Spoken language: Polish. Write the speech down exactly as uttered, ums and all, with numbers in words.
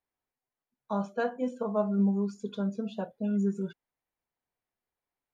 "Ostatnie słowa wymówił syczącym szeptem i ze złośliwą miną."